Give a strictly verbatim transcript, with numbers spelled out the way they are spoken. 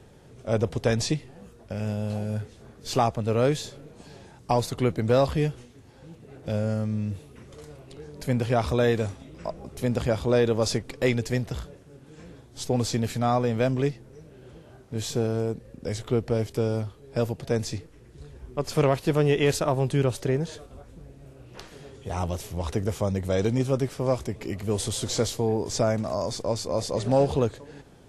Uh, de potentie. Uh, slapende reus. Oudste club in België. Um, twintig jaar geleden, twintig jaar geleden was ik eenentwintig. Stonden ze in de finale in Wembley. Dus uh, deze club heeft uh, heel veel potentie. Wat verwacht je van je eerste avontuur als trainer? Ja, wat verwacht ik daarvan? Ik weet het niet wat ik verwacht. Ik, ik wil zo succesvol zijn als, als, als, als mogelijk.